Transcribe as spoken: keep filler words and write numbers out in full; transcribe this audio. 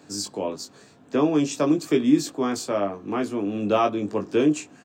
escolas. Então, a gente está muito feliz com essa, mais um dado importante,